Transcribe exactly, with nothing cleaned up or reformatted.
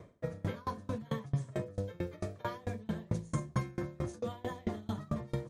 Half nice, paradise, what I know.